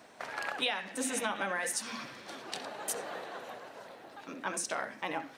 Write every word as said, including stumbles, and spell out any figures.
Yeah, this is not memorized. I'm a star, I know.